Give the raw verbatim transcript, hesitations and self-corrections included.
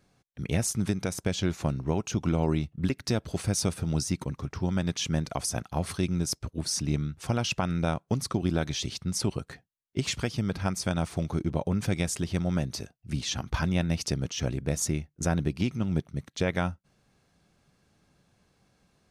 Im ersten Winterspecial von Road to Glory blickt der Professor für Musik- und Kulturmanagement auf sein aufregendes Berufsleben voller spannender und skurriler Geschichten zurück. Ich spreche mit Hans-Werner Funke über unvergessliche Momente, wie Champagnernächte mit Shirley Bassey, seine Begegnung mit Mick Jagger